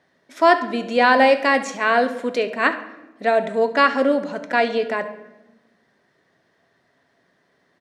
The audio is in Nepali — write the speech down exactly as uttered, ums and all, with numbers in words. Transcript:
फत विद्यालयका झ्याल फुटेका र ढोकाहरू भत्काइएका